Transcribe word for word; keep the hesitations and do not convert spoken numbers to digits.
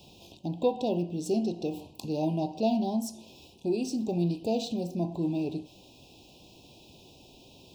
And Cocta representative Leona Kleinhans, who is in communication with Makume,